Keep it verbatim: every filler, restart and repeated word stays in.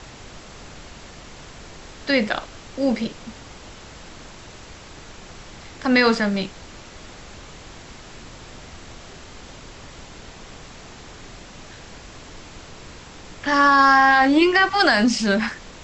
对的，物品，它没有生命。它应该不能吃。